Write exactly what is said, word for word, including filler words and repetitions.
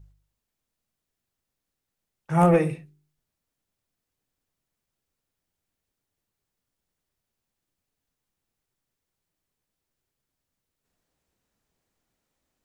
हाँ भाई।